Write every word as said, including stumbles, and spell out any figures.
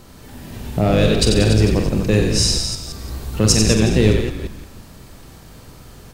haber hecho viajes importantes recientemente. Yo